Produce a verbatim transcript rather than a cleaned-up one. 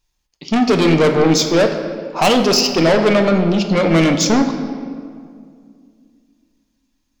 hinter den Waggons fährt, handelt es sich genau genommen nicht mehr um einen Zug,